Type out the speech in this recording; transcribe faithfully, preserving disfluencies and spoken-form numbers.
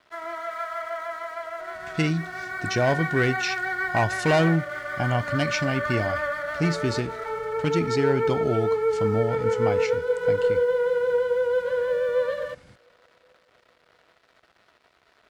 P, the Java bridge, our flow and our connection A P I. Please visit project zero dot org for more information. Thank you.